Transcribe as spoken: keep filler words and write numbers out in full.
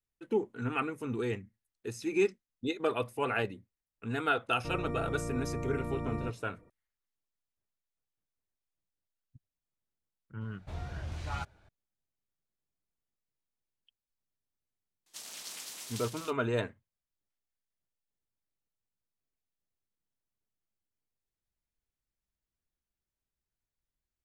ان هم عاملين فندقين. السي جيت يقبل اطفال عادي، انما بتاع شرم بقى بس الناس الكبيره اللي فوق تمنتاشر سنه. امم. يبقى الفندق مليان.